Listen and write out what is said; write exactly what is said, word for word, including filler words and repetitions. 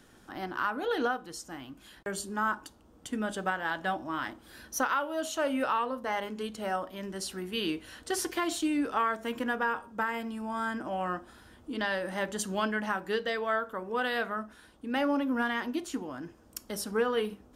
And I really love this thing. There's not too much about it I don't like. So I will show you all of that in detail in this review. Just in case you are thinking about buying you one, or you know, have just wondered how good they work or whatever, you may want to run out and get you one. It's really